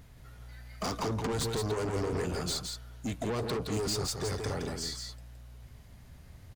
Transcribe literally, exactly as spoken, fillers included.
Ha compuesto nueve novelas y cuatro piezas teatrales.